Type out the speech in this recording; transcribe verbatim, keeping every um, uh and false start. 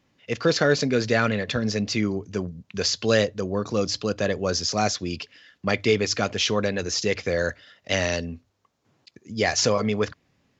if Chris Carson goes down and it turns into the the split, the workload split that it was this last week, Mike Davis got the short end of the stick there. And yeah, so I mean, with